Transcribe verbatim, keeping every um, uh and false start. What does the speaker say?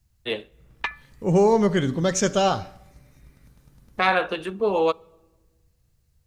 É. Ô, meu querido, como é que você tá? Cara, tô de boa.